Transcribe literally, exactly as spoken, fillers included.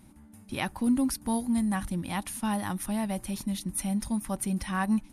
Die Erkundungsbohrungen nach dem Erdfall am Feuerwehrtechnischen Zentrum vor zehn Tagen